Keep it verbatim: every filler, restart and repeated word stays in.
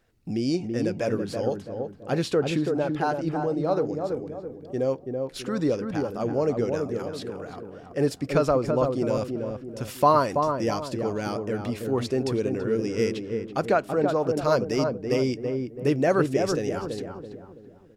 me, me and a better, and a result, better result, I just start I choosing just start that path that even path when the other one's open. You know, you know, screw the other path. I want to go down the obstacle route. And it's because I was lucky enough to find the obstacle route or be forced into it at an early age. I've got friends all the time. They, they, they've never faced any obstacles.